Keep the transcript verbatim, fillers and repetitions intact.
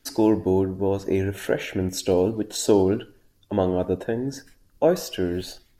Scoreboard was a refreshment stall which sold, among other things, oysters.